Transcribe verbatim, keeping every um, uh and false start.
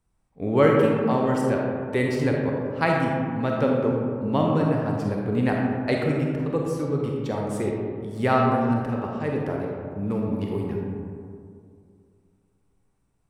Working ꯑꯥꯋꯔꯁꯇ ꯇꯦꯟꯁꯤꯜꯂꯛꯄ ꯍꯥꯏꯗꯤ ꯃꯇꯝꯗꯣ ꯃꯝꯕꯅ ꯍꯥꯟꯖꯤꯜꯂꯛꯄꯅꯤꯅ ꯑꯩꯈꯣꯏꯒꯤ ꯊꯕꯛ ꯁꯨꯕꯒꯤ ꯆꯥꯡꯁꯦ ꯌꯥꯝꯅ ꯍꯟꯊꯕ ꯍꯥꯏꯕ ꯇꯥꯔꯦ ꯅꯣꯡꯃꯒꯤ ꯑꯣꯏꯅ꯫